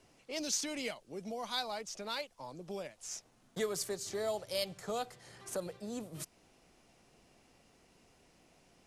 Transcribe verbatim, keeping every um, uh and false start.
In the studio with more highlights tonight on The Blitz. It was Fitzgerald and Cook. Some Eve